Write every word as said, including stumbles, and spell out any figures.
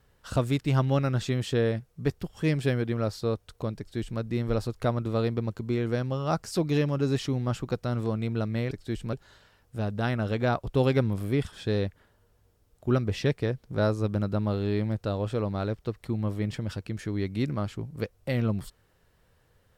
חוויתי המון אנשים שבטוחים שהם יודעים לעשות קונטקסט סוויץ' מדהים ולעשות כמה דברים במקביל, והם רק סוגרים עוד איזשהו משהו קטן ועונים למייל, ועדיין הרגע, אותו רגע מביך שכולם בשקט, ואז הבן אדם מרים את הראש שלו מהלפטופ, כי הוא מבין שמחכים שהוא יגיד משהו, ואין לו מושג.